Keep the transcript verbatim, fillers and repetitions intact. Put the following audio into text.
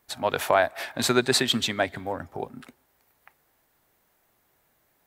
to modify it. And so the decisions you make are more important.